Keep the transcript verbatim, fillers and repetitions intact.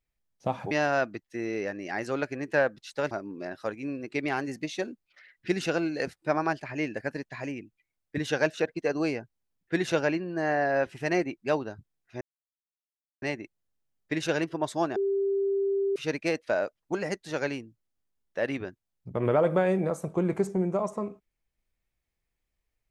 صح. كيميا بت يعني عايز اقول لك ان انت بتشتغل، يعني خارجين كيميا عندي سبيشال، في اللي شغال في معمل تحاليل، دكاتره التحاليل، في اللي شغال في شركه ادويه، في اللي شغالين آه، في فنادق جوده، في فنادق، في اللي شغالين في مصانع، في شركات، فكل حته شغالين تقريبا. فما بالك بقى إيه ان اصلا كل قسم من ده اصلا